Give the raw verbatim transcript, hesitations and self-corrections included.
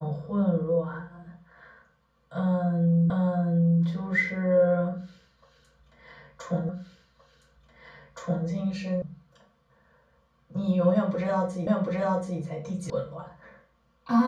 混乱，嗯嗯，就是重重庆是，你永远不知道自己永远不知道自己在第几混乱。啊。